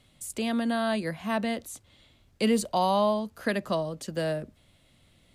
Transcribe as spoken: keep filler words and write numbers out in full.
stamina, your habits. It is all critical to the